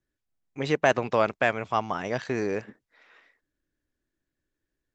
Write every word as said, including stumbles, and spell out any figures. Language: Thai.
ไม่ใช่แปลตรงตัวนะแปลเป็นความหมายก็คือ